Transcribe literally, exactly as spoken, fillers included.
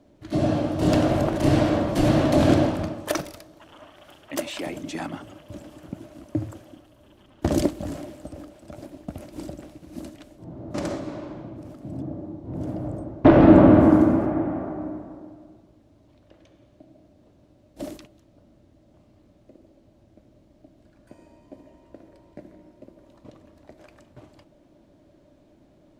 Initiating jammer.